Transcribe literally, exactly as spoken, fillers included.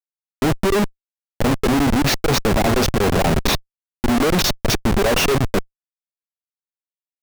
útil quan tenim llistes de dades molt grans. Només es produeixen